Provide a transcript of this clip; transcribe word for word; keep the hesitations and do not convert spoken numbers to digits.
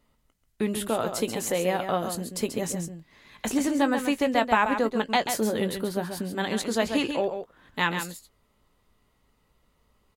ønsker og ting og sager og sådan ting, jeg sådan... Altså ligesom da man fik den der Barbie-dukke, man altid havde ønsket sig. Sådan, man har ønsket sig et helt år nærmest.